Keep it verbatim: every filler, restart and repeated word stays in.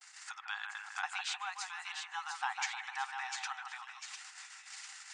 I think she works for another factory, but now the mayor's trying to build it.